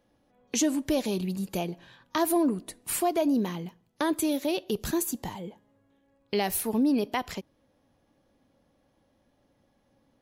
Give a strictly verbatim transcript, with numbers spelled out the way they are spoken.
« Je vous paierai, lui dit-elle, avant l'août, foi d'animal, intérêt et principal. » La fourmi n'est pas prête.